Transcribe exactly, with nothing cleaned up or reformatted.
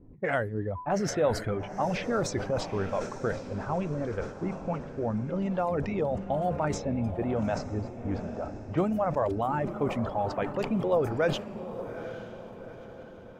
All right, here we go. As a sales coach, I'll share a success story about Chris and how he landed a three point four million dollar deal all by sending video messages using Duck. Join one of our live coaching calls by clicking below to register.